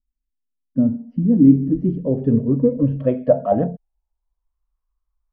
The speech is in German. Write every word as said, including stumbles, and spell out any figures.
Das Tier legte sich auf den Rücken und streckte alle